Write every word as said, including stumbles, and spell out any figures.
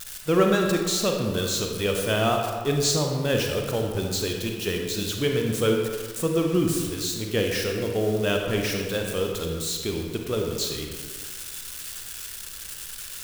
The romantic suddenness of the affair in some measure compensated James's womenfolk for the ruthless negation of all their patient effort and skilled diplomacy.